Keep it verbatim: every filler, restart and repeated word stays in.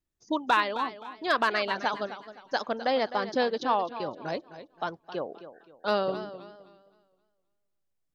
full bài đúng không? Nhưng mà bà này là dạo gần dạo gần đây là toàn chơi cái trò kiểu đấy, toàn kiểu ờ